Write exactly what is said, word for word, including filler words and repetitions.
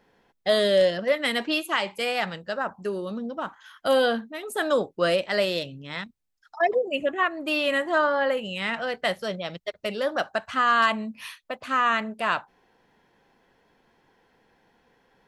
เออเพราะฉะนั้นนะพี่ชายเจ้อะมันก็แบบดูแล้วมันก็บอกเออแม่งสนุกเว้ยอะไรอย่างเงี้ยเอ้ยทีนี้เขาทำดีนะเธออะไรอย่างเงี้ยเออแต่ส่วนใหญ่มันจะเป็นเรื่องแบบประธานประธานกับ